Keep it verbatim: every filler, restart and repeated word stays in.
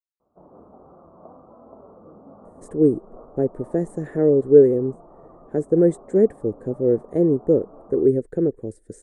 Sweep by Professor Harold Williams has the most dreadful cover of any book that we have come across for